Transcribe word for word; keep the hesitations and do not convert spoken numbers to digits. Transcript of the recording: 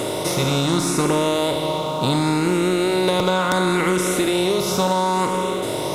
يسرا إن مع العسر يسرا